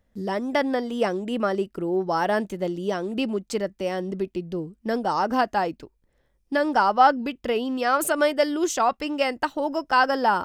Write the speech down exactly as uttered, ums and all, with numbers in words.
ಲಂಡನ್ನಲ್ಲಿ ಅಂಗ್ಡಿ ಮಾಲೀಕ್ರು ವಾರಾಂತ್ಯದಲ್ಲಿ ಅಂಗ್ಡಿ ಮುಚ್ಚಿರತ್ತೆ ಅಂದ್ಬಿಟಿದ್ದು ನಂಗ್ ಆಘಾತ ಆಯ್ತು. ನಂಗ್ ಅವಾಗ್ ಬಿಟ್ರೆ ಇನ್ಯಾವ್ ಸಮಯ್ದಲ್ಲೂ ಷಾಪಿಂಗ್‌ಗೆ ಅಂತ ಹೋಗೋಕ್ಕಾಗಲ್ಲ.